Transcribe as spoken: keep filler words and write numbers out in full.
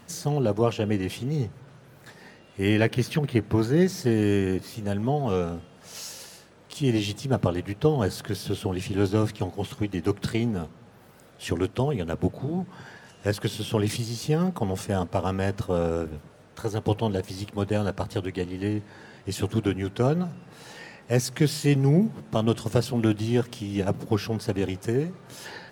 sans l'avoir jamais définie. Et la question qui est posée, c'est finalement euh, qui est légitime à parler du temps? Est-ce que ce sont les philosophes qui ont construit des doctrines sur le temps? Il y en a beaucoup. Est-ce que ce sont les physiciens qui en ont fait un paramètre euh, très important de la physique moderne à partir de Galilée et surtout de Newton? Est-ce que c'est nous, par notre façon de le dire, qui approchons de sa vérité?